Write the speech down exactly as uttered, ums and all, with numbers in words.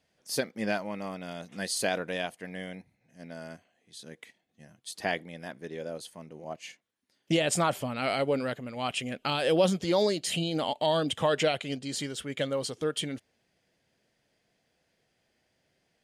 Sent me that one on a nice Saturday afternoon, and uh, he's like, you know, just tagged me in that video. That was fun to watch. Yeah, it's not fun. I, I wouldn't recommend watching it. Uh, it wasn't the only teen armed carjacking in D C this weekend. There was a thirteen and